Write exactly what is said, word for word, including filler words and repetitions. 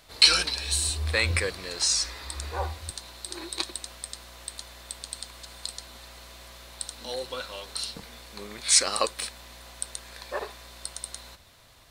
Goodness. Thank goodness. All of my hogs. Moon's up.